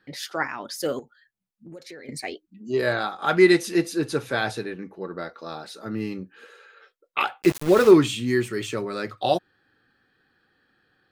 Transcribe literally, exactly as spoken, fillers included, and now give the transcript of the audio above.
and Stroud. So what's your insight? Yeah. I mean, it's, it's, it's a fascinating quarterback class. I mean, I, it's one of those years, Rachel, where like all